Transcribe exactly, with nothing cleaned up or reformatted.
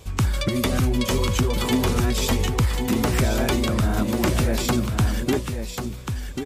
میگن اونجا جات خونه نشنی، این خبری یا معمول کشنی